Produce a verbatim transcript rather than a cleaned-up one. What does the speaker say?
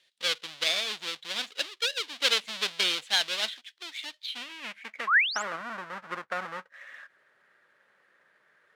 É, tem dez, oito anos, eu não tenho muito interesse em beber, sabe, eu acho, tipo, chatinho, fica falando muito, gritando muito.